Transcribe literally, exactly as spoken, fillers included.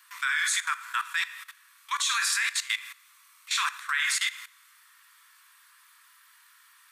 Those who have nothing, what shall I say to you? Shall I praise you?